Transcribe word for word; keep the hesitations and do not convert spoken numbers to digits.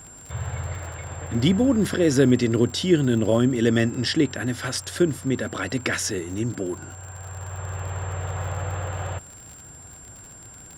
Die Bodenfräse mit den rotierenden Räumelementen schlägt eine fast fünf Meter breite Gasse in den Boden.